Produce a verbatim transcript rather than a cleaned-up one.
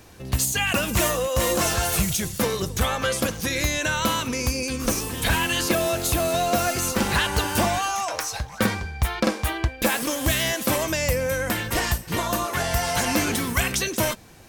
Set of goals, future full of promise within our means. Pat is your choice at the polls. Pat Moran for mayor. Pat Moran. A new direction for